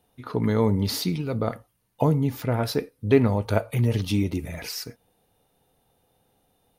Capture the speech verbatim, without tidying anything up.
Come ogni sillaba, ogni frase denota energie diverse.